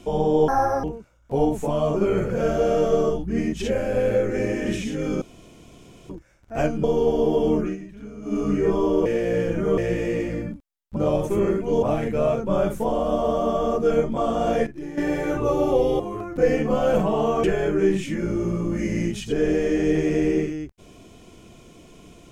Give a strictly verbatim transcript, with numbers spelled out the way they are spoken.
Oh, oh, Father, help me cherish you, and glory to your name. Offer, oh my God, my Father, my dear Lord, may my heart cherish you each day.